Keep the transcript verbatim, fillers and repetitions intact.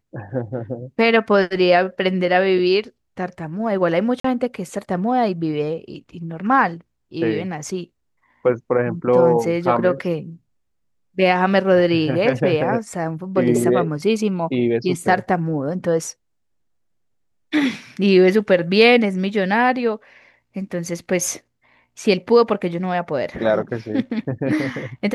pero podría aprender a vivir tartamuda. Igual hay mucha gente que es tartamuda y vive y, y normal, y Sí, viven así. pues por ejemplo, Entonces yo creo James que, vea a James Rodríguez, vea, o sea, un y futbolista vive, famosísimo y vive y es súper. tartamudo, entonces, y vive súper bien, es millonario. Entonces, pues, si él pudo, porque yo no voy a poder. Claro que sí. Entonces,